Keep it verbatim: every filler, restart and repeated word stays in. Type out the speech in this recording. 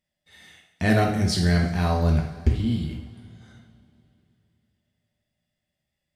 And on Instagram, Alan P.